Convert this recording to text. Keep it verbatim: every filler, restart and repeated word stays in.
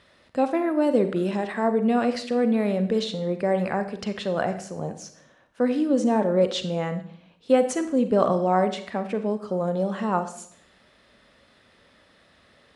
Governor Weatherby had harbored no extraordinary ambition regarding architectural excellence, for he was not a rich man. He had simply built a large, comfortable colonial house.